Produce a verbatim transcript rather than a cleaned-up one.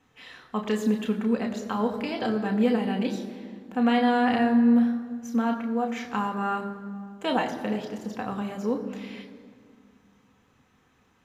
Ob das mit To-Do-Apps auch geht, also bei mir leider nicht, bei meiner ähm, Smartwatch, aber wer weiß, vielleicht ist das bei eurer ja so.